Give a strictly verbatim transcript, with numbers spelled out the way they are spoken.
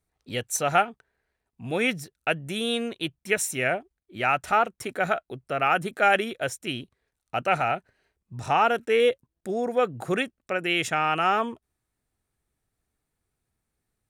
यत् सः मुइज़् अद्-दीन् इत्यस्य याथार्थिकः उत्तराधिकारी अस्ति, अतः भारते पूर्वघुरिद् प्रदेशानां